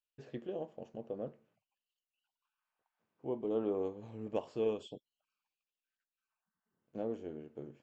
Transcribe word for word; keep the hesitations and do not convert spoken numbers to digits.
Triplé, hein, franchement pas mal. Ouais, bah là, le, le Barça. sont- Ah ouais, j'ai j'ai pas vu.